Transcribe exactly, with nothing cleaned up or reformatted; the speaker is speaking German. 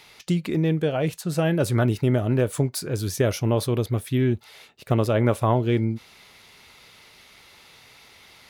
Einstieg in den Bereich zu sein? Also ich meine, ich nehme an, der Funkt, also es ist ja schon auch so, dass man viel, ich kann aus eigener Erfahrung reden,